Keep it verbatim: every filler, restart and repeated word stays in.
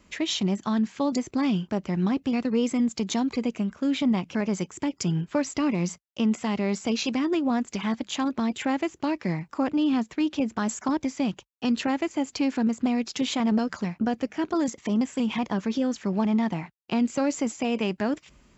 nutrition is on full display, but there might be other reasons to jump to the conclusion that Kurt is expecting. For starters, insiders say she badly wants to have a child by Travis Barker. Courtney has three kids by Scott Disick, and Travis has two from his marriage to Shanna Moakler. But the couple is famously head over heels for one another, and sources say they both